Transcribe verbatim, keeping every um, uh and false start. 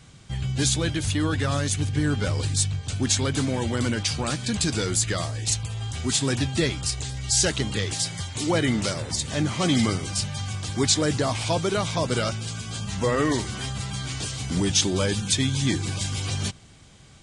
This led to fewer guys with beer bellies, which led to more women attracted to those guys, which led to dates, second dates, wedding bells, and honeymoons, which led to hubbada hubbada boom, which led to you.